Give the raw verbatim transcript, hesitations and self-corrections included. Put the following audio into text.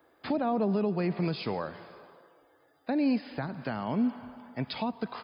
put out a little way from the shore. Then he sat down and taught the